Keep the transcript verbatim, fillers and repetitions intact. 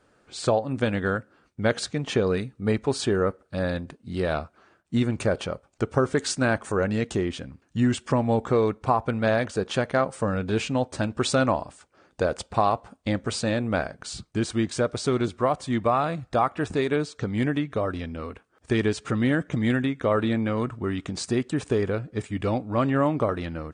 salt and vinegar, Mexican chili, maple syrup, and yeah, even ketchup. The perfect snack for any occasion. Use promo code POPINMAGS at checkout for an additional ten percent off. That's Pop ampersand Mags. This week's episode is brought to you by Doctor Theta's Community Guardian Node. Theta's premier community Guardian Node where you can stake your Theta if you don't run your own Guardian Node.